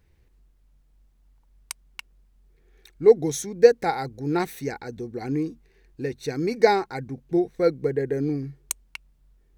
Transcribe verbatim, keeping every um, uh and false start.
Logosu de ta agu na Fia Adoblanui le Tsiamigã Aɖukpo ƒe gbeɖeɖe nu.